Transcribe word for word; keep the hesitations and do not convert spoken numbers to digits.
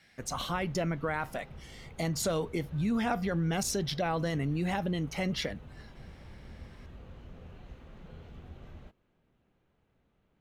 It's a high demographic. And so if you have your message dialed in and you have an intention,